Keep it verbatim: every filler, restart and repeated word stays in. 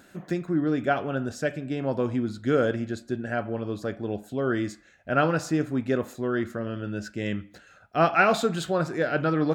I don't think we really got one in the second game, although he was good. He just didn't have one of those like little flurries. And I want to see if we get a flurry from him in this game. Uh, I also just want to see another look